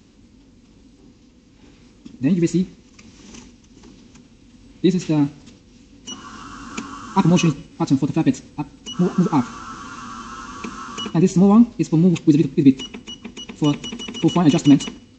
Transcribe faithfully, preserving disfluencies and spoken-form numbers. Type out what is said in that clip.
Then you will see this is the up motion button for the flat bed, up, move, move up. And this small one is for move with a little bit for, for fine adjustment.